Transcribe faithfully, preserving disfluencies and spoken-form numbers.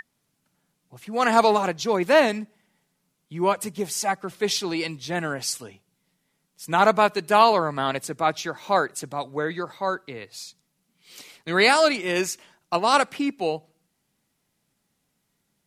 Well, if you want to have a lot of joy, then you ought to give sacrificially and generously. It's not about the dollar amount. It's about your heart. It's about where your heart is. The reality is, a lot of people